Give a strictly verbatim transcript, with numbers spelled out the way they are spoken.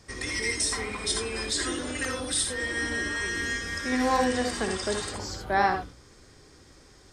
You know, I'm just gonna put this back.